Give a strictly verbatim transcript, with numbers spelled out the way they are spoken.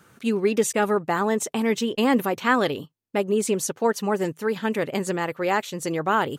You rediscover balance, energy, and vitality. Magnesium supports more than three hundred enzymatic reactions in your body,